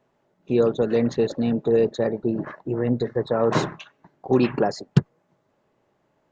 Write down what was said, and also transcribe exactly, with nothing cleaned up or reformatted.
He also lends his name to a charity event, the Charles Coody Classic.